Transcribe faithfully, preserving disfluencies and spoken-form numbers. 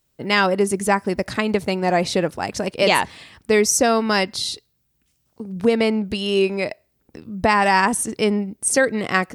now it is exactly the kind of thing that I should have liked. Like, it's, yeah. there's so much women being badass in certain ac-